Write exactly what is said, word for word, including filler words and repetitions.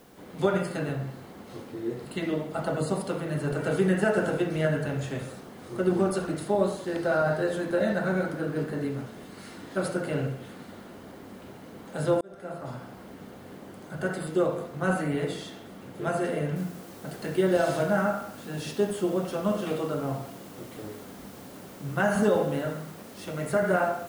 בוא נתקדם. כאילו, אתה בסוף תבין את זה, אתה תבין את זה, אתה תבין מיד את ההמשך. קודם כל צריך לתפוס את האש ואת האין, אחר כך תגלגל קדימה. עכשיו סתכל. אז זה עובד ככה. אתה תבדוק מה זה יש, מה זה אין, אתה תגיע להבנה שזה שתי צורות שונות של אותו דבר. מה זה אומר? שמצד